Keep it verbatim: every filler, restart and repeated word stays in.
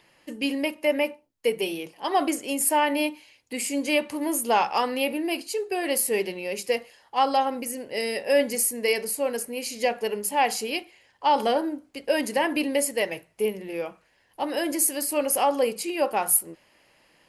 bilmek demek de değil. Ama biz insani düşünce yapımızla anlayabilmek için böyle söyleniyor. İşte Allah'ın bizim e, öncesinde ya da sonrasında yaşayacaklarımız her şeyi Allah'ın bi- önceden bilmesi demek deniliyor. Ama öncesi ve sonrası Allah için yok aslında.